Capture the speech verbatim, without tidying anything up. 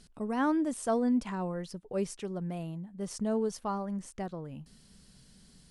Around the sullen towers of Oyster-le-Main the snow was falling steadily.